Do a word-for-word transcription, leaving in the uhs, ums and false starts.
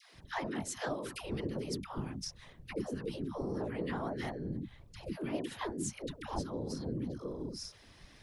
I myself came into these parts because the people every now and then take a great fancy to puzzles and riddles.